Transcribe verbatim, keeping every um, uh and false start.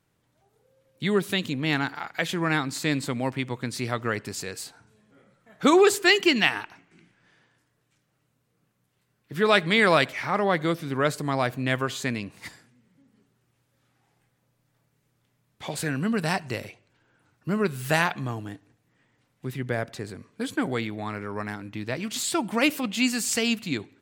You were thinking, man, I, I should run out and sin so more people can see how great this is. Who was thinking that? If you're like me, you're like, how do I go through the rest of my life never sinning? Paul saying, remember that day. Remember that moment with your baptism. There's no way you wanted to run out and do that. You're just so grateful Jesus saved you.